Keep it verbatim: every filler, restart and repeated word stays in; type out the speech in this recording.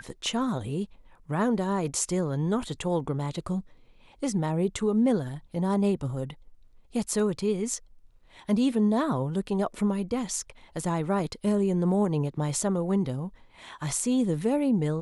that Charlie, round-eyed still and not at all grammatical, is married to a miller in our neighbourhood. Yet so it is. And even now, looking up from my desk as I write early in the morning at my summer window, I see the very mill